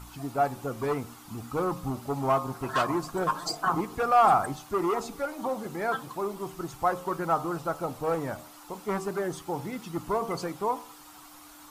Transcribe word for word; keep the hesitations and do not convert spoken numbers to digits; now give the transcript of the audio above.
atividade também no campo como agropecuarista e pela experiência e pelo envolvimento. Foi um dos principais coordenadores da campanha. Como que recebeu esse convite? De pronto aceitou?